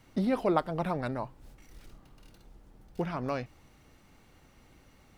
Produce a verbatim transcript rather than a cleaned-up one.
ไอ้เหี้ยคนรักกันเขาทำงั้นเหรอกูถามหน่อย